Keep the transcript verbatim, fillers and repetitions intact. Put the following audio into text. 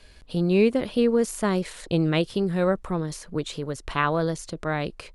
He knew that he was safe in making her a promise which he was powerless to break.